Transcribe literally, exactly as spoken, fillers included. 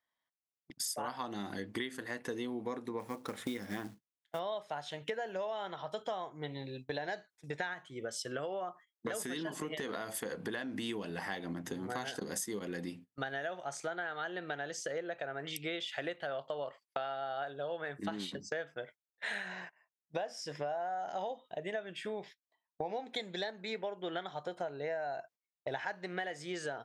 الصراحة أنا agree في الحتّة دي وبرضه بافكّر فيها يعني. آه، فعشان كده اللي هو أنا حاططها من البلانات بتاعتي، بس اللي هو لو بس دي فشلت المفروض هنا تبقى في plan B والّا حاجة، ما ت ما ما ينفعش أنا تبقى C والّا D. ما أنا لو أصل أنا يا معلم ما أنا لسه قايل لك أنا ما ليش جيش حيلتها يعتبر، فاللي هو ما ينفعش إمم. أسافر. بس فأهو أدينا بنشوف، وممكن plan B برضه اللي أنا حاططها اللي هي إلى حدٍ ما لذيذة.